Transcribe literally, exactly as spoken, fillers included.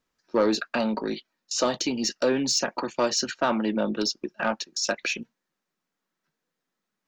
grows angry, citing his own sacrifice of family members without exception.